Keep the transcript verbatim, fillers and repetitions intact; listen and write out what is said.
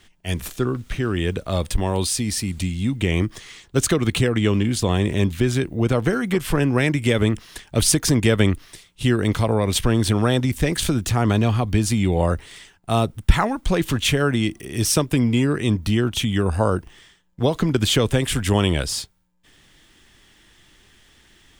and third period of tomorrow's C C D U game. Let's go to the K R D O Newsline and visit with our very good friend Randy Geving of Six and Geving here in Colorado Springs. And Randy, thanks for the time. I know how busy you are. Uh, Power Play for Charity is something near and dear to your heart. Welcome to the show. Thanks for joining us.